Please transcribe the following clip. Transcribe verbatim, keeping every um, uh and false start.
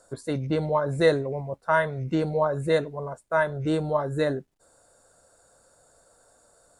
to say demoiselle one more time, demoiselle one last time, demoiselle.